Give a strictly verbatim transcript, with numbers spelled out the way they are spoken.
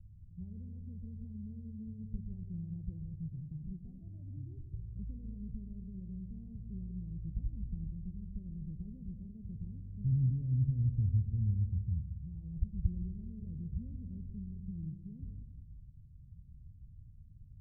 Va a haber una sorpresa muy, muy especial que ahora te vamos a contar. Ricardo Rodríguez es el organizador del evento y ha venido a visitarnos para contarnos todos los detalles. Ricardo, ¿qué tal? Buenos días, muchas gracias. Estupendo, gracias. Nada, gracias a ti. Oyendo a nivel audición, que vais con mucha ilusión.